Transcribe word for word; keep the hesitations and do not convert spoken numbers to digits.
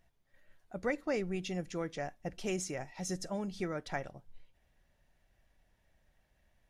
A breakaway region of Georgia, Abkhazia, has its own hero title.